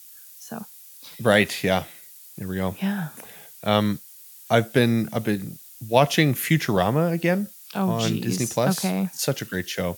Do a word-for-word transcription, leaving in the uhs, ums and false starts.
So. Right. Yeah. There we go. Yeah. Um, I've been I've been watching Futurama again oh, on geez. Disney Plus. Okay. It's such a great show.